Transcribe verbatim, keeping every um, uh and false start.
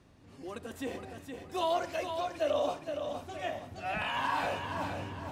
俺たちゴールが一個だろ。